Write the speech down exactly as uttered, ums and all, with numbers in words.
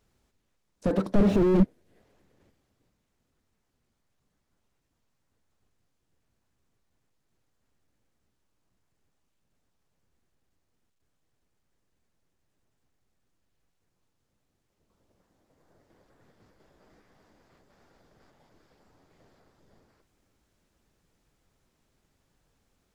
ستقترح إيه؟